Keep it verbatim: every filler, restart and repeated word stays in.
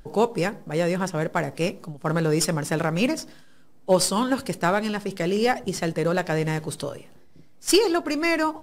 copia, vaya Dios a saber para qué, conforme lo dice Marcel Ramírez, o son los que estaban en la fiscalía y se alteró la cadena de custodia. Si es lo primero,